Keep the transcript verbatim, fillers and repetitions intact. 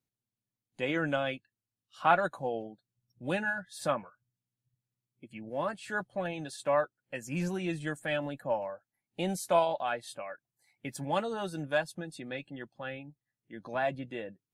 day or night, hot or cold, winter, summer. If you want your plane to start as easily as your family car, install iStart. It's one of those investments you make in your plane you're glad you did.